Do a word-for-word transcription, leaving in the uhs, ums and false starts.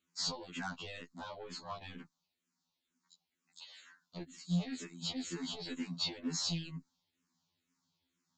Solo jacket I always wanted. But here's, here's, here's the thing too, in this scene,